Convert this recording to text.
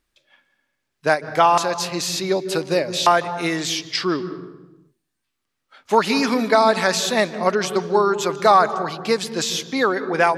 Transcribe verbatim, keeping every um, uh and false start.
that God sets his seal to this: God is true. For he whom God has sent utters the words of God, for he gives the Spirit without